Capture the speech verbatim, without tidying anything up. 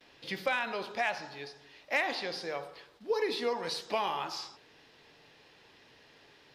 You find those passages, ask yourself, what is your response